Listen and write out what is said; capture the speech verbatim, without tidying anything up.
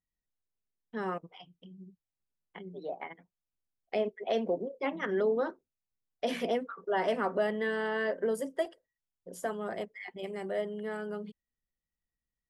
Ờ, anh, anh dạ em em cũng trái ngành luôn á. em, em học là em học bên ờ, logistics, xong rồi em làm thì em làm bên ờ, ngân hàng.